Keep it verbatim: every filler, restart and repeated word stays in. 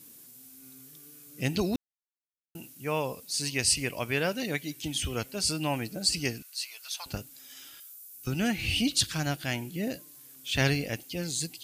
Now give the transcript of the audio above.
Endi u yo sizga sigir olib beradi yoki ikkinchi suratda siz nomingizdan sigir sigirni sotadi. Buni hech qanaqangi shariatga zid